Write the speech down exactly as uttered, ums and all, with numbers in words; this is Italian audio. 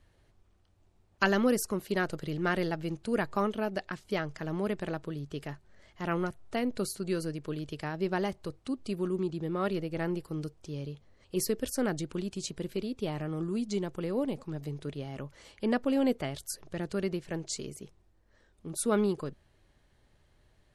All'amore sconfinato per il mare e l'avventura, Conrad affianca l'amore per la politica. Era un attento studioso di politica, aveva letto tutti i volumi di memorie dei grandi condottieri. I suoi personaggi politici preferiti erano Luigi Napoleone come avventuriero e Napoleone terzo, imperatore dei francesi. Un suo amico